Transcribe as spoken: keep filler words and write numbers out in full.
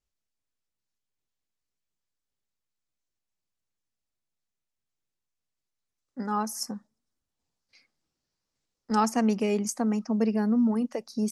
Nossa. Nossa, amiga, eles também estão brigando muito aqui.